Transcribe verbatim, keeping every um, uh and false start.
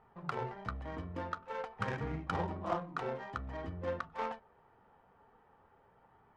Heavy go mambo.